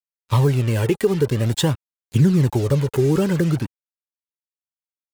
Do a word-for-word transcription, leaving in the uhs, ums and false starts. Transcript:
அவள் என்னை அடிக்க வந்ததை நினைச்சா இன்னும் எனக்கு உடம்பு பூரா நடுங்குது.